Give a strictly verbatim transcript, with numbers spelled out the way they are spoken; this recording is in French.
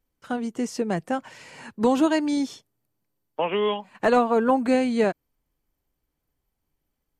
Notre invité ce matin. Bonjour Rémi. Bonjour. Alors Longueuil